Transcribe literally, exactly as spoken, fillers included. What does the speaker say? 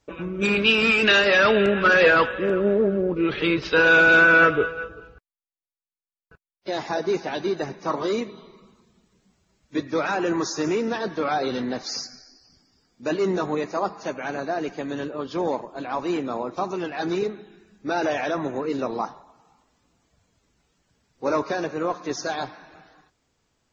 المؤمنين يوم يقوم الحساب. أحاديث عديدة الترغيب بالدعاء للمسلمين مع الدعاء للنفس، بل إنه يترتب على ذلك من الأجور العظيمة والفضل العميم ما لا يعلمه إلا الله. ولو كان في الوقت سعة